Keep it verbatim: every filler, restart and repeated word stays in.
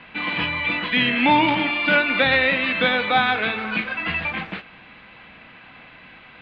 Die moeten wij bewaren.